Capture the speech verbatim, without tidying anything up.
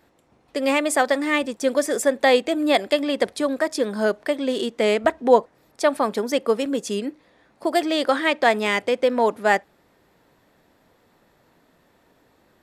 Từ ngày hai mươi sáu tháng hai, thì trường quân sự Sơn Tây tiếp nhận cách ly tập trung các trường hợp cách ly y tế bắt buộc trong phòng chống dịch Covid mười chín. Khu cách ly có hai tòa nhà T T một và